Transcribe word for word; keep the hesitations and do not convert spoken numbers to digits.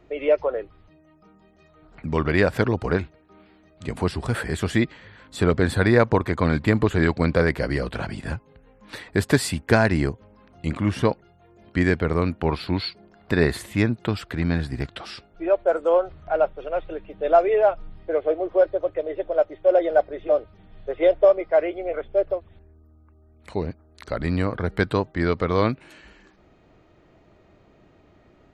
me iría con él. Volvería a hacerlo por él, quien fue su jefe. Eso sí, se lo pensaría porque con el tiempo se dio cuenta de que había otra vida. Este sicario incluso pide perdón por sus trescientos crímenes directos. Pido perdón a las personas que les quité la vida, pero soy muy fuerte porque me hice con la pistola y en la prisión. Te siento mi cariño y mi respeto. Joder, cariño, respeto, pido perdón.